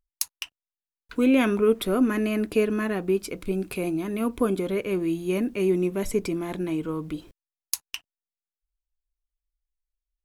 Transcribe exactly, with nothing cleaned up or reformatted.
William Ruto, ma ne en ker mar abich e piny Kenya, ne opuonjore e wi yien e Yunivasiti mar Nairobi.